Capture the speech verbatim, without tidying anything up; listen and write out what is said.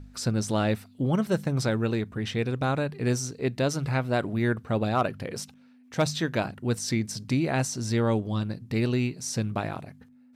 in his life, one of the things I really appreciated about it, it is it doesn't have that weird probiotic taste. Trust your gut with Seed's D S zero one Daily Synbiotic.